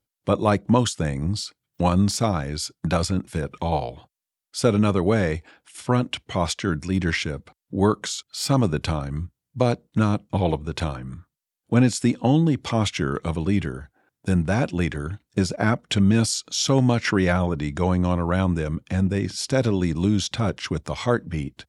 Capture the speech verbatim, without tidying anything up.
But like most things, one size doesn't fit all. Said another way, front-postured leadership works some of the time, but not all of the time. When it's the only posture of a leader, then that leader is apt to miss so much reality going on around them, and they steadily lose touch with the heartbeat